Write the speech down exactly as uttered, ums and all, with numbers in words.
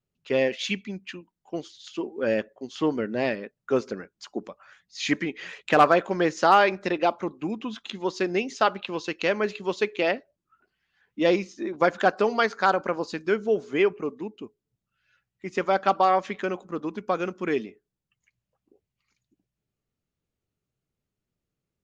que é shipping to consu- é, consumer, né? Customer, desculpa. Shipping, que ela vai começar a entregar produtos que você nem sabe que você quer, mas que você quer. E aí vai ficar tão mais caro para você devolver o produto que você vai acabar ficando com o produto e pagando por ele.